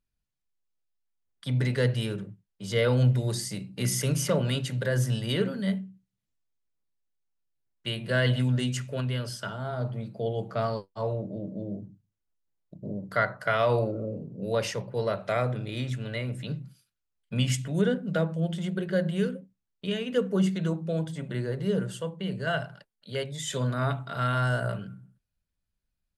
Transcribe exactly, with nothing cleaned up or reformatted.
que brigadeiro já é um doce essencialmente brasileiro, né? Pegar ali o leite condensado e colocar lá o, o, o, o cacau, o achocolatado mesmo, né? Enfim, mistura, dá ponto de brigadeiro. E aí, depois que deu ponto de brigadeiro, é só pegar e adicionar a,